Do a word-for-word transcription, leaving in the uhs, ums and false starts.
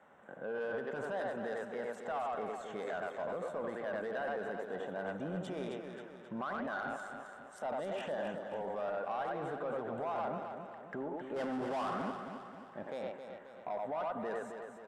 Uh, represent this F star xj as follows. So we can rewrite this expression as dj minus summation over I is equal to one to m one, okay, of what this